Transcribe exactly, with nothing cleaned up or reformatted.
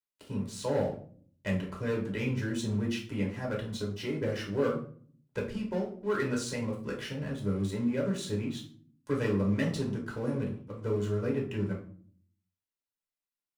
King Saul, and declared the dangers in which the inhabitants of Jabesh were, the people were in the same affliction as those in the other cities, for they lamented the calamity of those related to them.